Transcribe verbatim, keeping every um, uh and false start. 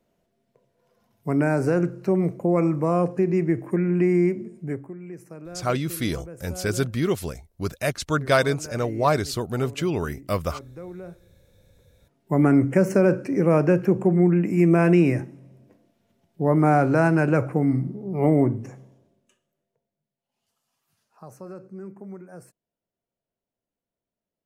It's how you feel, and says it beautifully, with expert guidance and a wide assortment of jewelry of the ومن كثرت إرادتكم الإيمانية وما لان لكم عود حصدت منكم الأسر